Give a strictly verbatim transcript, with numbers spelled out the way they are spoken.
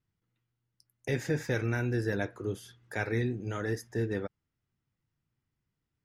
F. Fernández de la Cruz, carril noreste de Valladolid.